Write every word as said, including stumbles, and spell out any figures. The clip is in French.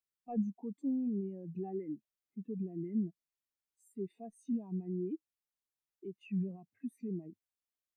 pas du coton, mais euh, de la laine, plutôt de la laine. C'est facile à manier et tu verras plus les mailles.